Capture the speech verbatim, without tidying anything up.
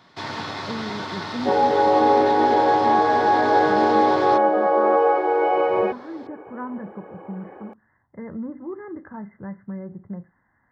Daha önce Kur'an'da çok okumuştum. E, mecburen bir karşılaşmaya gitmek